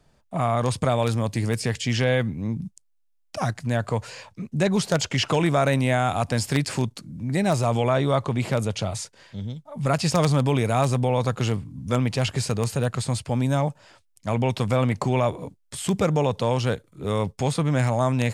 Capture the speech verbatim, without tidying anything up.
a rozprávali sme o tých veciach, čiže tak nejako degustačky, školy varenia a ten street food, kde nás zavolajú, ako vychádza čas. Mm-hmm. V Bratislave sme boli raz a bolo tak, že veľmi ťažké sa dostať, ako som spomínal, ale bolo to veľmi cool a super bolo to, že pôsobíme hlavne